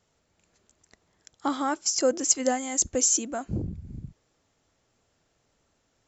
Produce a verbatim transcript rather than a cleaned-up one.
ага все до свидания спасибо